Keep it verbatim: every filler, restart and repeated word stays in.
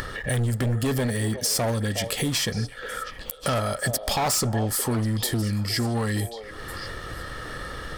and you've been given a solid education, uh, it's possible for you to enjoy